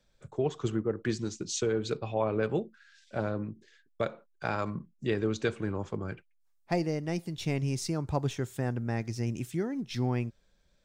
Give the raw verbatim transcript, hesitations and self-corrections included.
of course, because we've got a business that serves at the higher level. Um, but um, yeah, there was definitely an offer made. Hey there, Nathan Chan here, C E O and publisher of Founder Magazine. If you're enjoying